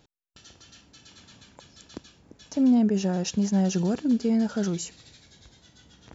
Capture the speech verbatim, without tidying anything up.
ты меня обижаешь не знаешь город где я нахожусь